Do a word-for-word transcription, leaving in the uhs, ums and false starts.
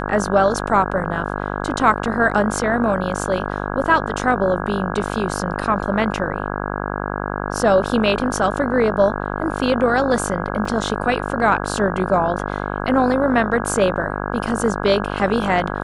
as well as proper enough to talk to her unceremoniously without the trouble of being diffuse and complimentary. So he made himself agreeable, and Theodora listened until she quite forgot Sir Dugald, and only remembered Saber, because his big, heavy head